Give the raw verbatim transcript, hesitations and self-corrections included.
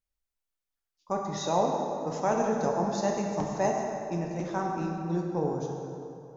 Kortisol befoarderet de omsetting fan fet yn it lichem yn glukoaze.